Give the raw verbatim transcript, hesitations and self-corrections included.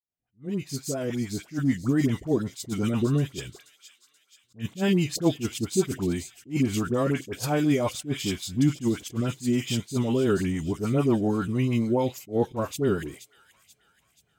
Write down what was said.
Many societies attribute great importance to the number mentioned. In Chinese culture specifically, eight is regarded as highly auspicious due to its pronunciation similarity with another word meaning wealth or prosperity.